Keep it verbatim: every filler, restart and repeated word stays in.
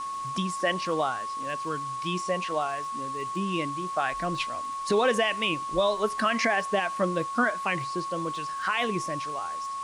decentralized. You know, that's where decentralized, you know, the D in DeFi comes from. So what does that mean? Well, let's contrast that from the current financial system, which is highly centralized.